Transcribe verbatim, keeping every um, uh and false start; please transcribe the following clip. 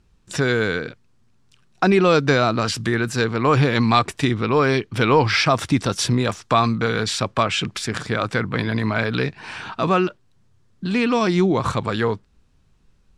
ואני לא יודע להסביר את זה, ולא העמקתי, ולא, ולא הושבתי את עצמי אף פעם בספה של פסיכיאטר בעניינים האלה, אבל לי לא היו החוויות